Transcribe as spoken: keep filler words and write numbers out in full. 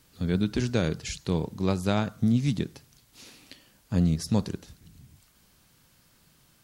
Но веды утверждают, что глаза не видят, они смотрят.